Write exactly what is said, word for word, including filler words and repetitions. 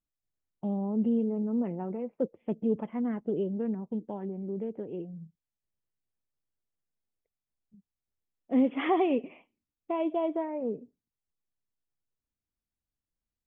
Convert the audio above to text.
อ๋อดีเลยเนาะเหมือนเราได้ฝึกสกิลพัฒนาตัวเองด้วยเนาะคุณปอเรียนรู้ด้วยตัวเองเออใช่ใช่ใช่ใช่